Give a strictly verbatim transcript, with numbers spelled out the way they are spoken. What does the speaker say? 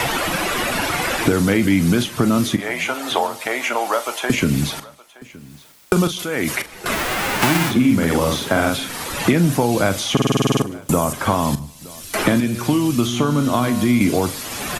There may be mispronunciations or occasional repetitions. A mistake. Please email us at info at sermon dot com and include the sermon I D or